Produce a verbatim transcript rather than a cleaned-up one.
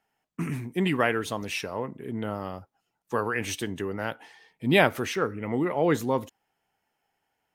indie writers on the show, and uh, if we're ever interested in doing that. And yeah, for sure. You know, we always loved